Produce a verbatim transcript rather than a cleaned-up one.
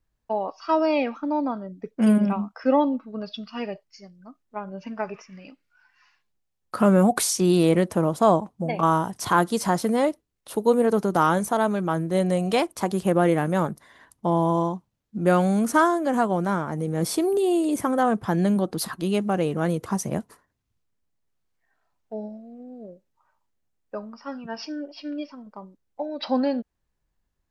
어, 사회에 환원하는 느낌이라 음, 그런 부분에서 좀 차이가 있지 않나? 라는 생각이 드네요. 그러면 혹시 예를 들어서 네. 뭔가 자기 자신을 조금이라도 더 나은 사람을 만드는 게 자기 개발이라면, 어, 명상을 하거나 아니면 심리 상담을 받는 것도 자기 개발의 일환이 타세요? 오, 명상이나 심, 심리 상담. 어, 저는